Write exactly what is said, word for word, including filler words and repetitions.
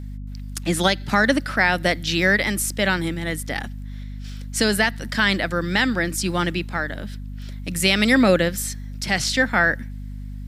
is like part of the crowd that jeered and spit on him at his death. So is that the kind of remembrance you want to be part of? Examine your motives, test your heart,